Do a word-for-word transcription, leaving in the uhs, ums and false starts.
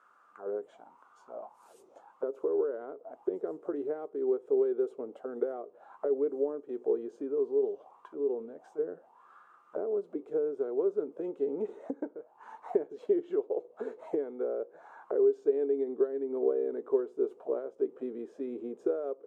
direction. So that's where we're at. I think I'm pretty happy with the way this one turned out. I would warn people, you see those little two little nicks there? That was because I wasn't thinking as usual, and uh, I was sanding and grinding away, and of course this plastic P V C heats up,